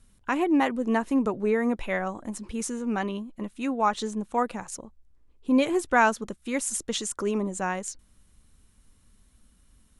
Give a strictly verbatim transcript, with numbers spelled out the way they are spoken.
I had met with nothing but wearing apparel and some pieces of money and a few watches in the forecastle. He knit his brows with a fierce, suspicious gleam in his eyes.